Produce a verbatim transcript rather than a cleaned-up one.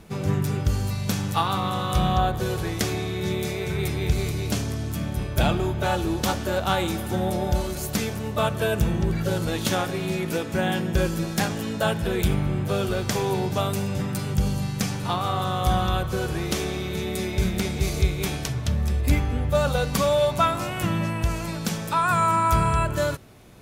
ආදරේ බැලු බැලු අත iPhones තිබ්බට නූතන ශරීර බ්‍රෑන්ඩඩ් ඇන්දට හිම්බල කෝබන් ආදරේ හිම්බල කෝබන්